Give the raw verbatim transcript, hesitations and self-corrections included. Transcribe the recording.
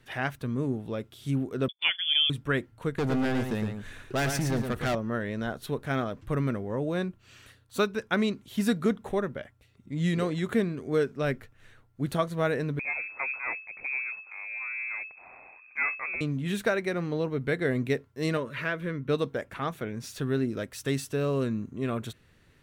have to move. Like he the break quicker than anything last, last season, season for Kyler Murray, and that's what kind of like put him in a whirlwind. So th- I mean, he's a good quarterback. You know, you can with like we talked about it in the beginning. You just got to get him a little bit bigger and get, you know, have him build up that confidence to really like stay still and, you know, just